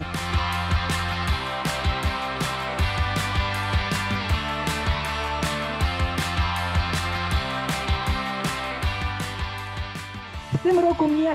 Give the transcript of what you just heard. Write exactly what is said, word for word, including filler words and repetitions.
W tym roku mija